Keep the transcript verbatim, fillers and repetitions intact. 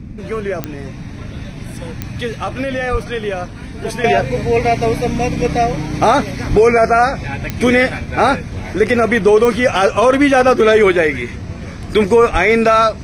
क्यों लिया आपने? आपने लिया उसने लिया उसने लिया आपको बोल रहा था उसे मत बताओ। हाँ बोल रहा था तूने। हाँ लेकिन अभी दो दो की और भी ज्यादा धुलाई हो जाएगी तुमको आइंदा।